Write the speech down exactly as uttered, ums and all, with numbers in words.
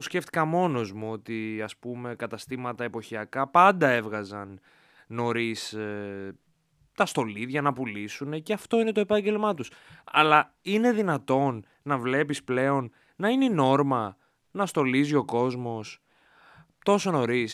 σκέφτηκα μόνος μου ότι ας πούμε καταστήματα εποχιακά πάντα έβγαζαν νωρίς ε, τα στολίδια να πουλήσουν και αυτό είναι το επάγγελμά τους. Αλλά είναι δυνατόν να βλέπεις πλέον να είναι η νόρμα να στολίζει ο κόσμος τόσο νωρίς?